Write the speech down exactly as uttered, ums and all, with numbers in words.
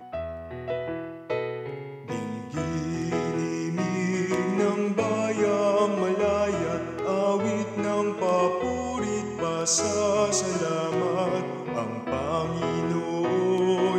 Dihilimig ng bayang malaya, awit ng papurit, pasasalamat ang Panginoon.